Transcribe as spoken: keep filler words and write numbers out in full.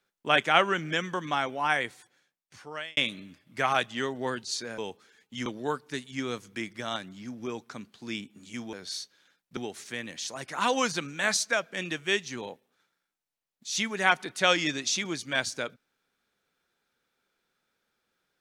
Like, I remember my wife praying, God, your word says, the work that you have begun, you will complete, and you will, will finish. Like, I was a messed up individual. She would have to tell you that she was messed up.